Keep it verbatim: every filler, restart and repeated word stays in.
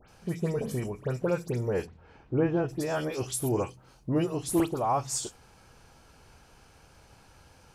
في كان ثلاث كلمات ليجند يعني اسطوره، من اسطوره العصر